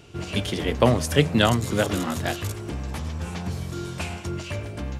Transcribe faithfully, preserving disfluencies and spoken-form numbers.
et qu'il répond aux strictes normes gouvernementales.